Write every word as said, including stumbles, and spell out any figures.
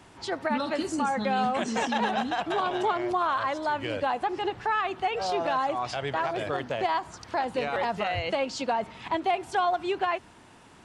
Your breakfast, Margot. Mwah, mwah, mwah. I love you guys. I'm going to cry. Thanks, oh, you guys. Awesome. Happy that was birthday. the best present yeah. ever. Birthday. Thanks, you guys. And thanks to all of you guys.